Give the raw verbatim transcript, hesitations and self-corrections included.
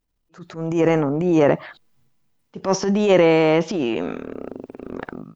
tutto un dire e non dire. Ti posso dire, sì, mm,